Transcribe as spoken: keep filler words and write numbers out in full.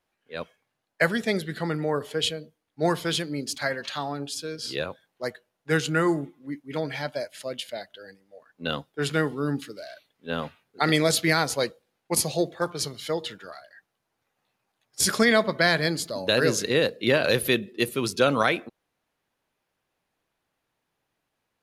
Yep. Everything's becoming more efficient. More efficient means tighter tolerances. Yep. Like there's no, we, we don't have that fudge factor anymore. No. There's no room for that. No. I mean, let's be honest. Like, what's the whole purpose of a filter dryer? It's to clean up a bad install. That really. is it. Yeah. If it if it was done right.